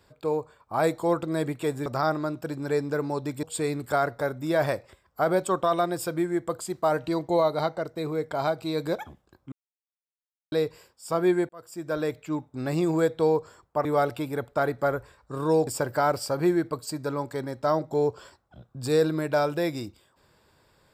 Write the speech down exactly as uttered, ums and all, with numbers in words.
तो high court ने भी प्रधानमंत्री नरेंद्र मोदी के से इनकार कर दिया है। अभय चौटाला ने सभी विपक्षी पार्टियों को आगाह करते हुए कहा कि अगर सभी विपक्षी दल एकजुट नहीं हुए तो परिवार की गिरफ्तारी पर रोक सरकार सभी विपक्षी दलों के नेताओं को जेल में डाल देगी।